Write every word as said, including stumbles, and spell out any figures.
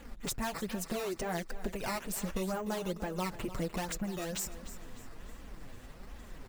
His passage was very dark, but the offices were well lighted by lofty plate glass windows.